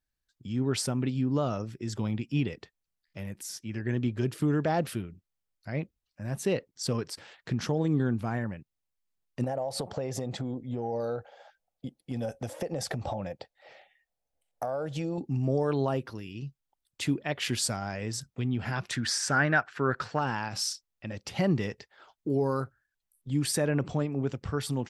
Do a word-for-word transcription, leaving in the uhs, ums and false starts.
you or somebody you love is going to eat it. And it's either going to be good food or bad food, right? And that's it. So it's controlling your environment. And that also plays into your, you know, the fitness component. Are you more likely to exercise when you have to sign up for a class and attend it, or you set an appointment with a personal